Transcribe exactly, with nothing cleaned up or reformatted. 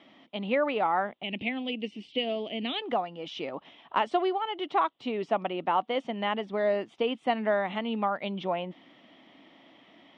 And here we are, and apparently this is still an ongoing issue. Uh, so we wanted to talk to somebody about this, and that is where State Senator Henry Martin joins.